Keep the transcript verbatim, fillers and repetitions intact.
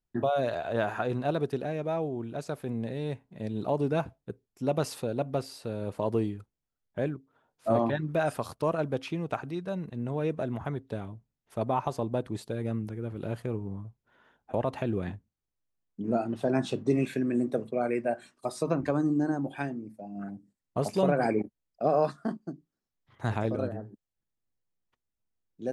بقى انقلبت الآية بقى، وللأسف إن إيه القاضي ده اتلبس في لبس في قضية. حلو. اه. فكان بقى فاختار الباتشينو تحديدا إن هو يبقى المحامي بتاعه، فبقى حصل بقى تويستاية جامدة كده في الآخر، وحوارات حلوة يعني. لا انا فعلا شدني الفيلم اللي انت بتقول عليه ده، خاصة كمان ان انا محامي، ف أصلا. هتفرج عليه. اه اه. حلوة هتفرج دي. عليه.